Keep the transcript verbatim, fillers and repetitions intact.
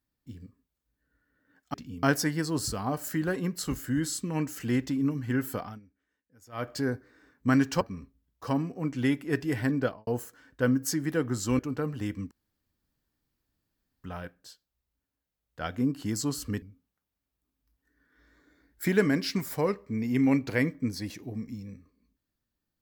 ihm. Als er Jesus sah, fiel er ihm zu Füßen und flehte ihn um Hilfe an. Er sagte, »Meine Tochter, komm und leg ihr die Hände auf, damit sie wieder gesund und am Leben bleibt.« Da ging Jesus mit. Viele Menschen folgten ihm und drängten sich um ihn.